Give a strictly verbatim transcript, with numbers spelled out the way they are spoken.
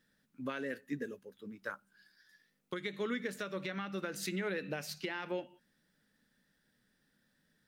valerti dell'opportunità. Poiché colui che è stato chiamato dal Signore da schiavo